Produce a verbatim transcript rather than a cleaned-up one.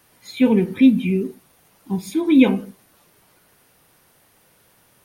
Sur le prie-Dieu, en souriant.